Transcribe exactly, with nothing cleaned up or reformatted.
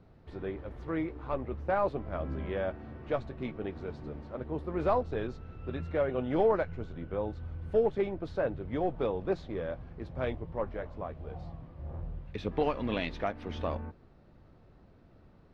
subsidy of three hundred thousand pounds a year just to keep in existence. And of course the result is that it's going on your electricity bills. fourteen percent of your bill this year is paying for projects like this. It's a blight on the landscape for a start.